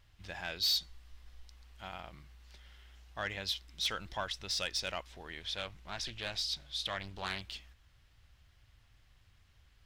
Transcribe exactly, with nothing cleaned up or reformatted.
that has um, already has certain parts of the site set up for you. So I suggest starting blank